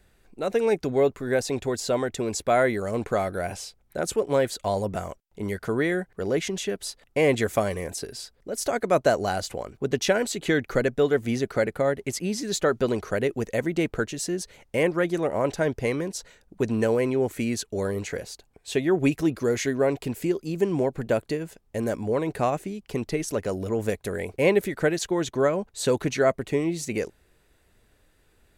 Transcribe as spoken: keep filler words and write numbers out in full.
Nothing like the world progressing towards summer to inspire your own progress. That's what life's all about. In your career, relationships, and your finances. Let's talk about that last one. With the Chime Secured Credit Builder Visa Credit Card, it's easy to start building credit with everyday purchases and regular on-time payments with no annual fees or interest. So your weekly grocery run can feel even more productive, and that morning coffee can taste like a little victory. And if your credit scores grow, so could your opportunities to get